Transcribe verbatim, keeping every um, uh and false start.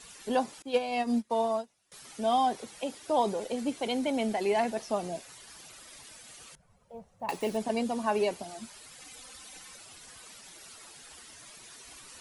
los tiempos, ¿no? Es todo, es diferente mentalidad de personas. Exacto, el pensamiento más abierto, ¿no?